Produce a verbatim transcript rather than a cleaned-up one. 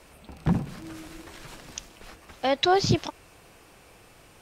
Euh, toi aussi, prends.